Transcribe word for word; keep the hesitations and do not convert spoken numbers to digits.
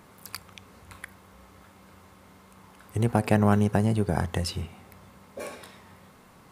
Ini pakaian wanitanya juga ada sih.